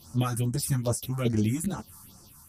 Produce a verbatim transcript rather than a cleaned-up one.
mal so ein bisschen was drüber gelesen.